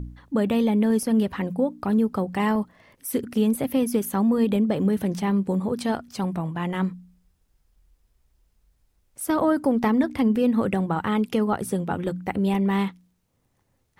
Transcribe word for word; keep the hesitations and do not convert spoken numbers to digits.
Bởi đây là nơi doanh nghiệp Hàn Quốc có nhu cầu cao, dự kiến sẽ phê duyệt sáu mươi đến bảy mươi phần trăm vốn hỗ trợ trong vòng ba năm. Seoul cùng tám nước thành viên Hội đồng Bảo an kêu gọi dừng bạo lực tại Myanmar.